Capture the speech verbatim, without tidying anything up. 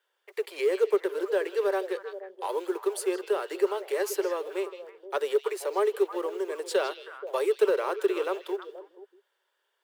வீட்டுக்கு ஏகப்பட்ட விருந்தாளிங்க வராங்க. அவங்களுக்கும் சேர்த்து அதிகமா கேஸ் செலவாகுமே. அதை எப்படி சமாளிக்க போறோம்னு நினைச்சா பயத்துல ராத்திரி எல்லாம் தூ